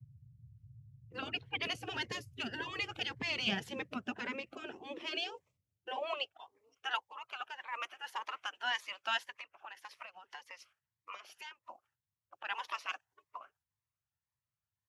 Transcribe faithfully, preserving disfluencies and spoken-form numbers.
Lo único que yo en este momento es, yo- lo único que yo pediría, si me puedo tocar a mí con un genio, lo único, te lo juro que es lo que realmente te estaba tratando de decir todo este tiempo con estas preguntas, es más tiempo. No podemos pasar tiempo.